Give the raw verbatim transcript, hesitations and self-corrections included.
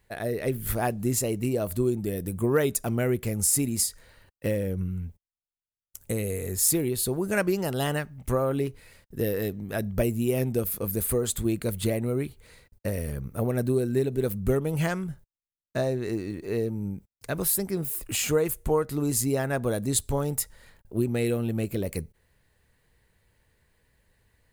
I, I've had this idea of doing the, the Great American Cities um, uh, series. So we're going to be in Atlanta probably the, uh, by the end of, of the first week of January. Um, I want to do a little bit of Birmingham. Uh, um, I was thinking Shreveport, Louisiana, but at this point, we may only make it like a